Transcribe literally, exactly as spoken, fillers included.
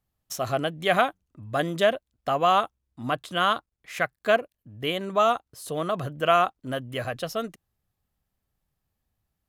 सः नद्यः बञ्जर्, तवा, मच्ना, शक्कर्, देन्वा, सोनभद्रा नद्यः च सन्ति।